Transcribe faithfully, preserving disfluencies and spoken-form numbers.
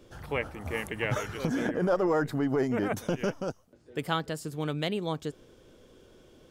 clicked and came together. Just In other words, we winged it. Yeah. The contest is one of many launches